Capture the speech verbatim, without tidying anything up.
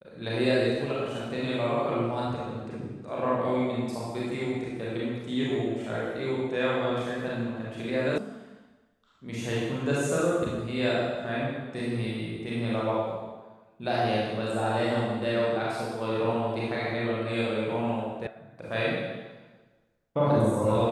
اللي هي اديتهولك عشان تنهي العلاقة، اللي هو انت كنت بتقرب قوي من صاحبتي وبتتكلموا كتير ومش عارف ايه وبتاع، وانا شايفة ان ما كانش ليها لازمة، مش هيكون ده السبب ان هي فاهم تنهي تنهي العلاقة. لا، هي هتبقى زعلانة ومتضايقة وبالعكس غيرانة، ودي حاجة حلوة ان هي غيرانة وبتاع، انت فاهم. فاهمك بس اه.